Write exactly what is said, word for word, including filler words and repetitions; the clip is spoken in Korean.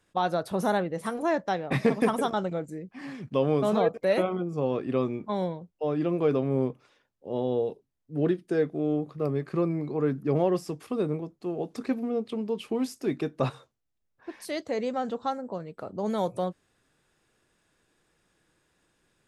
맞아. 저 사람이 내 상사였다면 하고 상상하는 거지. 너무 너는 어때? 사회생활하면서 이런 어. 어 이런 거에 너무 어 몰입되고 그다음에 그런 거를 영화로서 풀어내는 것도 어떻게 보면 좀 더 좋을 수도 있겠다. 그치. 대리만족하는 거니까. 너는 어떤